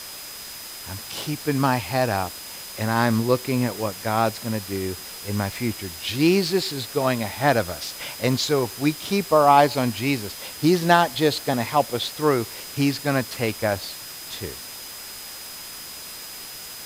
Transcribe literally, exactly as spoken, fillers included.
I'm keeping my head up, and I'm looking at what God's going to do in my future. Jesus is going ahead of us. And so if we keep our eyes on Jesus, he's not just going to help us through, he's going to take us to.